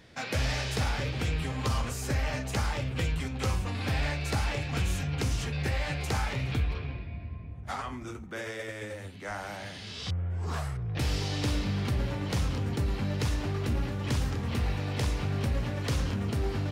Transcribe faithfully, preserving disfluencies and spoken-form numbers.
I'm the bad guy.